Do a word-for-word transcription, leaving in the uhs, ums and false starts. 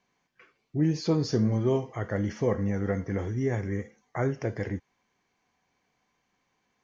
Wilson se mudó a California durante los días de alta territorialidad.